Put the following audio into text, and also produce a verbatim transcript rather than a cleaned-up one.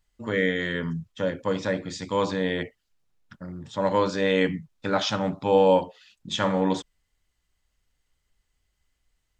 Comunque, cioè, poi sai, queste cose ehm, sono cose che lasciano un po', diciamo, lo